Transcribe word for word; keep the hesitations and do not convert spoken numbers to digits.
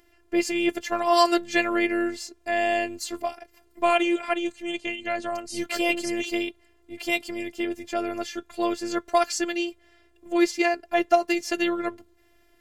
basically you have to turn on the generators and survive. But how do you, how do you communicate? You guys are on... You can't communicate. You can't communicate with each other unless you're close. Is there proximity voice yet? I thought they said they were going to